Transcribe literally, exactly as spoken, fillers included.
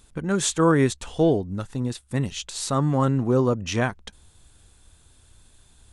But no story is told, nothing is finished. Someone will object.